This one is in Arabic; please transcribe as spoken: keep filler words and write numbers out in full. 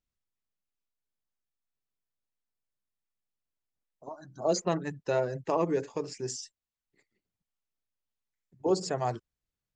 اه انت اصلا انت انت ابيض خالص لسه. بص يا معلم،